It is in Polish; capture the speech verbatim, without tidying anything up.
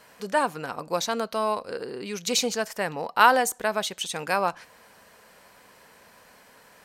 do dawna. Ogłaszano to już dziesięć lat temu, ale sprawa się przeciągała.